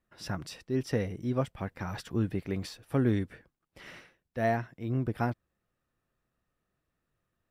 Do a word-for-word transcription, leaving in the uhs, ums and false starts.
samt deltage i vores podcast udviklingsforløb. Der er ingen begrænsning